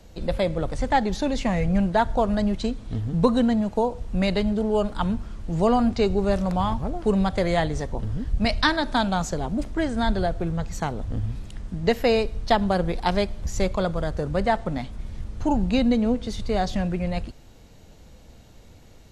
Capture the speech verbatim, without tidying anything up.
dafay bloqué c'est-à-dire solution yi ñun d'accord nañu ci bëgg nañu ko mais dañ dul woon am volonté gouvernement voilà. pour matérialiser ko mm-hmm. mais en attendant cela bu président de la République Macky Sall mm-hmm. defee càmbar bi avec ses collaborateurs ba jàpp ne pour génne ñu ci situation bi ñu nekk